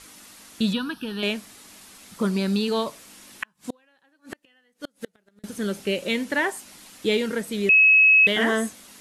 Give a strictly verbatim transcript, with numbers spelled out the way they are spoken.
Y yo me quedé con mi amigo afuera. Haz de cuenta que era de estos departamentos en los que entras y hay un recibidor.